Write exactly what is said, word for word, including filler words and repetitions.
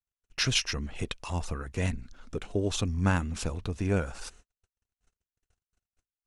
Tristram hit Arthur again, that horse and man fell to the earth.